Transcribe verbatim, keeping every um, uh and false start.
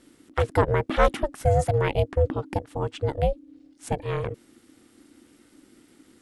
"I've got my patchwork scissors in my apron pocket, fortunately," said Anne.